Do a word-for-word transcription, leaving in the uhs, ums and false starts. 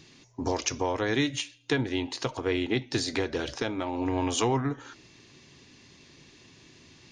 Burǧ Buṛiriǧ d tamdint taqbaylit tezga-d ar tama n unẓul.